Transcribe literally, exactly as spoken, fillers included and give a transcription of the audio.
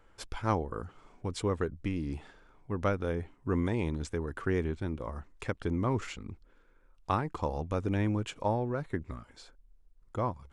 This power, whatsoever it be, whereby they remain as they were created and are kept in motion, I call by the name which all recognize, God.